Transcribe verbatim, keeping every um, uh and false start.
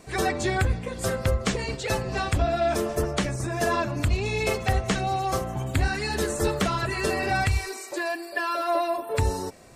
Collect your records and change your number. Guess that I don't need that though. Now you're just somebody that I used to know.